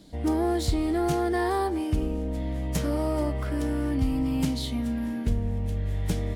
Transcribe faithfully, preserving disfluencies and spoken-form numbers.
文字の波遠くににじむ